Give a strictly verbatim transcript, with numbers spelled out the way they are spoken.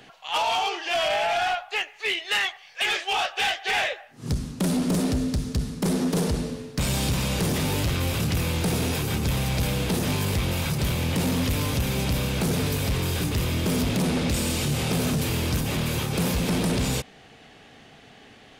Oh yeah! This feeling is what they get!